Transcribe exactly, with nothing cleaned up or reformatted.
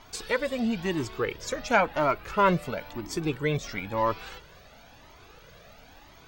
Everything he did is great. Search out uh, Conflict with Sidney Greenstreet, or